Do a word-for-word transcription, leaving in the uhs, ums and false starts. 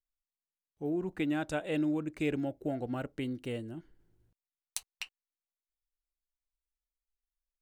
Uhuru Kenyatta en wuod ker mokwongo mar piny Kenya.